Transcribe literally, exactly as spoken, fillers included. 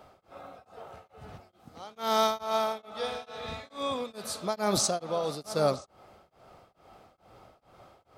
منم گریونت منم سربازتم